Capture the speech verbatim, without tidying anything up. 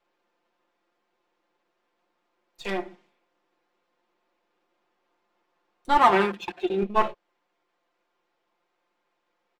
Sì. No, no, ma infatti l'importante